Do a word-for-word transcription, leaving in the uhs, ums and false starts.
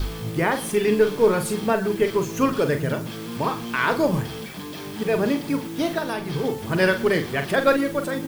Gas सिलिन्डरको रसिदमा लुकेको शुल्क देखेर म आगो भएँ, किनभने त्यो केका लागि हो भनेर कुनै व्याख्या गरिएको छैन।